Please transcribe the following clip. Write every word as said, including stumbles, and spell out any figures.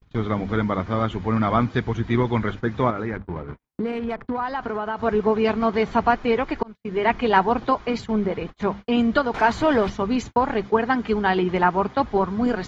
de la mujer embarazada supone un avance positivo con respecto a la ley actual. Ley actual aprobada por el gobierno de Zapatero, que considera que el aborto es un derecho. En todo caso, los obispos recuerdan que una ley del aborto, por muy restrictiva,